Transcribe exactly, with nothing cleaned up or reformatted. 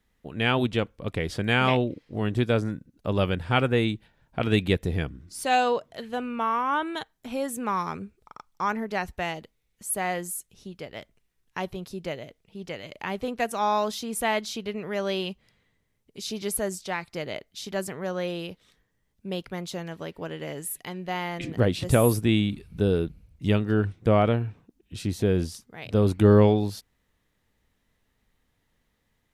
now we jump. Okay, so now okay. we're in two thousand eleven. How do they how do they get to him? So the mom, his mom, on her deathbed says he did it. I think he did it. He did it. I think that's all she said. She didn't really. She just says Jack did it. She doesn't really make mention of like what it is. And then right, she this, tells the the younger daughter. She says right. those girls.